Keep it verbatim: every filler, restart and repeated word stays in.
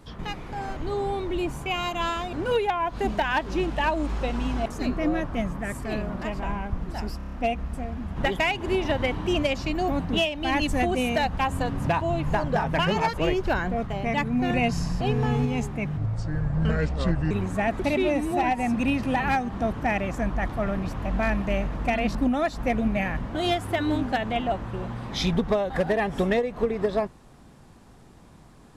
Dacă nu umbli seara, nu ia atâta argint aud pe mine. Suntem atenți dacă Sim, ceva așa, suspect. Da. Dacă ai grijă de tine și nu totul iei mini-fustă de... ca să-ți da, pui da, fundul da, afară, da, tot pe Mureș este mai civilizat. Trebuie să avem grijă la auto care sunt acolo niște bande care își cunoaște lumea. Nu este muncă deloc. Și după căderea întunericului deja